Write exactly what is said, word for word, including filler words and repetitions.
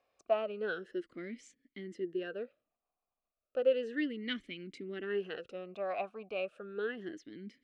"Bad enough, of course," answered the other. "But it is really nothing to what I have to endure every day from my husband,